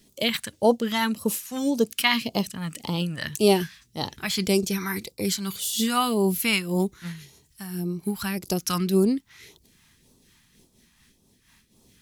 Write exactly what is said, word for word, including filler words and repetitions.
echt opruimgevoel, dat krijg je echt aan het einde. Ja. ja. Als je denkt, ja, maar er is er nog zoveel. Mm. Um, hoe ga ik dat dan doen?